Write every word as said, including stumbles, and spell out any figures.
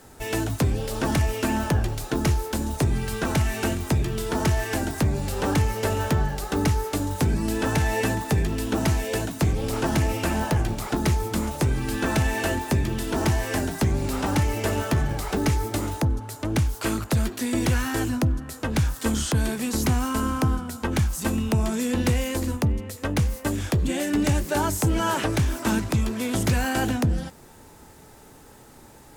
Одним лишь взглядом